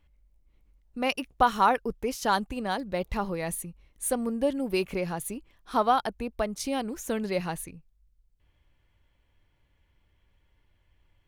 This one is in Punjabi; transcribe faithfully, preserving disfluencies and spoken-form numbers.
ਮੈਂ ਇੱਕ ਪਹਾੜ ਉੱਤੇ ਸ਼ਾਂਤੀ ਨਾਲ ਬੈਠਾ ਹੋਇਆ ਸੀ, ਸਮੁੰਦਰ ਨੂੰ ਵੇਖ ਰਿਹਾ ਸੀ, ਹਵਾ ਅਤੇ ਪੰਛੀਆਂ ਨੂੰ ਸੁਣ ਰਿਹਾ ਸੀ।